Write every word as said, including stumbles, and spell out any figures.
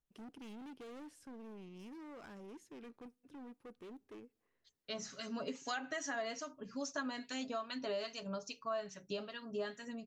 qué increíble que hayas sobrevivido a eso, y lo encuentro muy potente. Es, es muy fuerte saber eso, porque justamente yo me enteré del diagnóstico en septiembre, un día antes de mi